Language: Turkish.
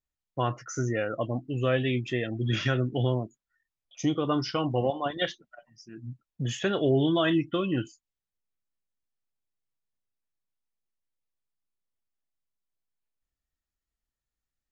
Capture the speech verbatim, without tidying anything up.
Mantıksız yani. Adam uzaylı gibi bir şey yani. Bu dünyadan olamaz. Çünkü adam şu an babamla aynı yaşta neredeyse. Düşünsene oğlunla aynı ligde oynuyorsun.